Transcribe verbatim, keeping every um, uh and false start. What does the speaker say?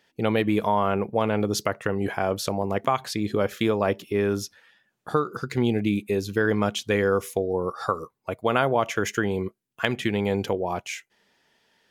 you know, maybe on one end of the spectrum, you have someone like Voxy, who I feel like is her, her community is very much there for her. Like when I watch her stream, I'm tuning in to watch